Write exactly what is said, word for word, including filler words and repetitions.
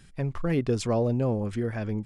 And pray does Rolla know of your having